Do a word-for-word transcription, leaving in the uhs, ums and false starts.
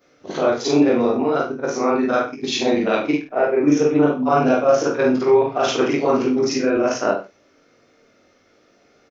fracțiuni de normă, atât personal didactic cât și nedidactic, ar trebui să vină bani de acasă pentru a-și plăti contribuțiile la stat.